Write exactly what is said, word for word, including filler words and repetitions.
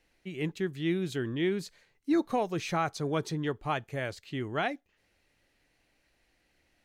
interviews or news, you call the shots on what's in your podcast queue, right?